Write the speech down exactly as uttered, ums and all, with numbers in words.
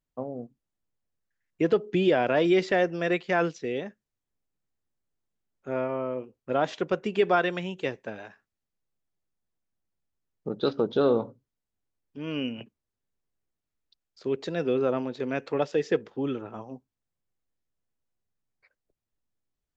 ओ, ये तो पी आ रहा है, ये शायद मेरे ख्याल से अ, राष्ट्रपति के बारे में ही कहता है। सोचो सोचो। हम्म सोचने दो जरा मुझे, मैं थोड़ा सा इसे भूल रहा हूँ।